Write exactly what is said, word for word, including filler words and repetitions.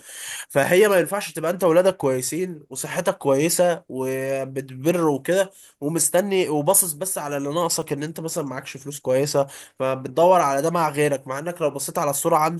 فهي ما ينفعش تبقى انت ولادك كويسين وصحتك كويسه وبتبر وكده، ومستني وباصص بس على اللي ناقصك، ان انت مثلا معكش فلوس كويسه، فبتدور على ده مع غيرك، مع انك لو بصيت على الصوره